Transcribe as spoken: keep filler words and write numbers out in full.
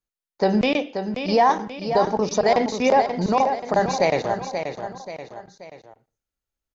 També hi ha de procedència no francesa.